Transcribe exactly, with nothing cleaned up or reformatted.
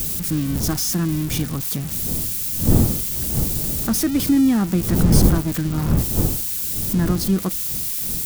v mým zasraným životě. Asi bych neměla být tak nespravedlivá. Na rozdíl od